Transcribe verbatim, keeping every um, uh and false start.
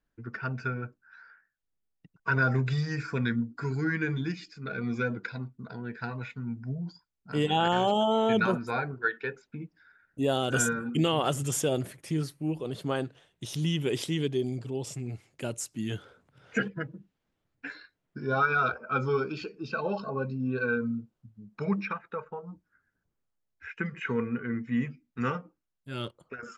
Die bekannte Analogie von dem grünen Licht in einem sehr bekannten amerikanischen Buch. Ähm, da kann ich Ja, den Namen das, sagen, Great Gatsby. ja, das, Ähm, genau, also das ist ja ein fiktives Buch und ich meine, ich liebe, ich liebe den großen Gatsby. ja, ja, also ich, ich auch, aber die ähm, Botschaft davon stimmt schon irgendwie, ne? Ja.